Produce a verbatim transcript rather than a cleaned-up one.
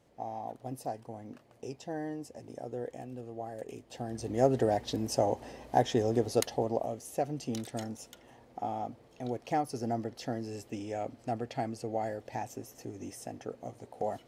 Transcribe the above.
uh, one side going eight turns and the other end of the wire eight turns in the other direction. So actually it'll give us a total of seventeen turns. Um, and what counts as a number of turns is the uh, number of times the wire passes through the center of the core.